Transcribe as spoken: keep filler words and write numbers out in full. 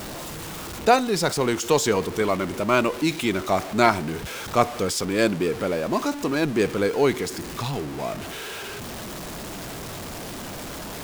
Tämän lisäksi oli yksi tosi outo tilanne, mitä mä en ole ikinä kat- nähnyt kattoessani N B A-pelejä. Mä oon kattonut N B A-pelejä oikeasti kauan.